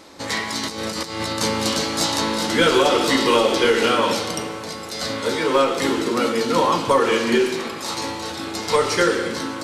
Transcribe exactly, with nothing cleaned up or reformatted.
We got a lot of people out there now. I get a lot of people come at me, no, I'm part Indian, part Cherokee.